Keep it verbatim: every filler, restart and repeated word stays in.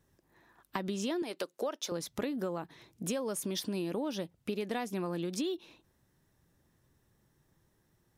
Обезьяна эта корчилась, прыгала, делала смешные рожи, передразнивала людей